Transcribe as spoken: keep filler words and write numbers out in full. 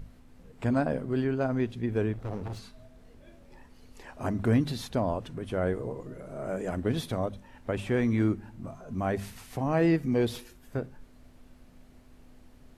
Can I, will you allow me to be very pompous? I'm going to start, which I, uh, I'm going to start by showing you my five most f-